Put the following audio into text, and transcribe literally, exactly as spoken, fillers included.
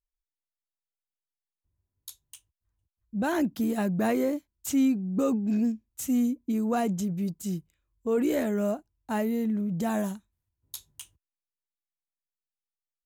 Báńkì Àgbáyé ti gbógun ti ìwà jìbìtì orí ẹ̀rọ ayélujára